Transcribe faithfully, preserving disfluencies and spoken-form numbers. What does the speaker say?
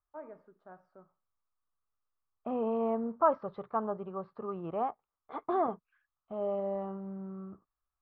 Poi che è successo? E poi sto cercando di ricostruire. Ehm,